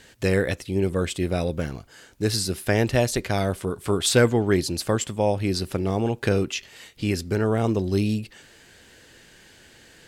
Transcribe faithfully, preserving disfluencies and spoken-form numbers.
there at the University of Alabama. This is a fantastic hire for, for several reasons. First of all, he is a phenomenal coach. He has been around the league